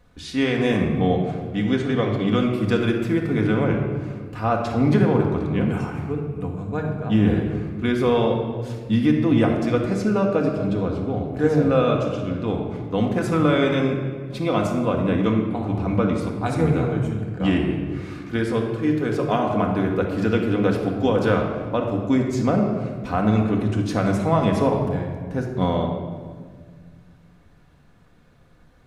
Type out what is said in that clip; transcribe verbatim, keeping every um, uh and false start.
씨엔엔, 뭐 미국의 소리 방송 이런 기자들의 트위터 계정을 다 정지해버렸거든요. 야, 이건 너무한 거 아닙니까? 예. 그래서 이게 또 이 악재가 테슬라까지 번져가지고 네. 테슬라 주주들도 너무 테슬라에는 신경 안 쓰는 거 아니냐 이런 어. 그 반발이 있었습니다. 악영향을 주니까. 예. 그래서 트위터에서 아 그럼 안 되겠다, 기자들 계정 다시 복구하자. 바로 복구했지만 반응은 그렇게 좋지 않은 상황에서 네. 테, 어,